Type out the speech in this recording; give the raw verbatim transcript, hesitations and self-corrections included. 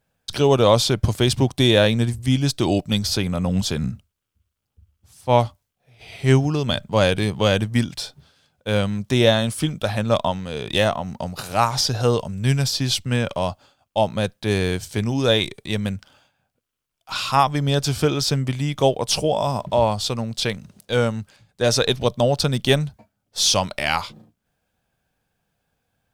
skriver det også på Facebook, det er en af de vildeste åbningsscener nogensinde. For hævlet, mand, hvor er det, hvor er det vildt. Øhm, det er en film, der handler om, øh, ja, om, om racehad, om nynazisme, og om at øh, finde ud af, jamen, har vi mere til fælles, end vi lige går og tror, og sådan nogle ting. Øhm, det er altså Edward Norton igen, som er